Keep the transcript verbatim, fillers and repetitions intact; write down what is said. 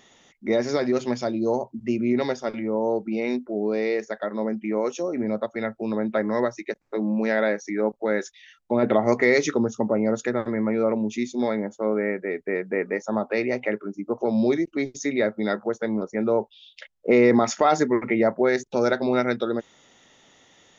Gracias a Dios me salió divino, me salió bien, pude sacar noventa y ocho y mi nota final fue un noventa y nueve, así que estoy muy agradecido pues con el trabajo que he hecho y con mis compañeros que también me ayudaron muchísimo en eso de, de, de, de, de esa materia, que al principio fue muy difícil y al final pues terminó siendo eh, más fácil porque ya pues todo era como una retroalimentación